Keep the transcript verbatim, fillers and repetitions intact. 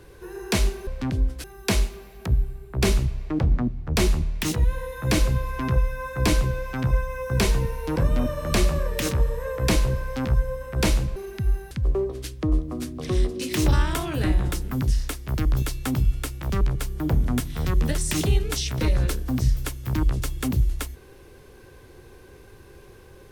Kind spielt.